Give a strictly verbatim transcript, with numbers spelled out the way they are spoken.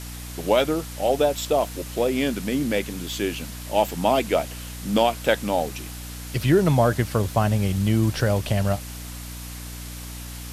The weather, all that stuff will play into me making a decision off of my gut, not technology. If you're in the market for finding a new trail camera,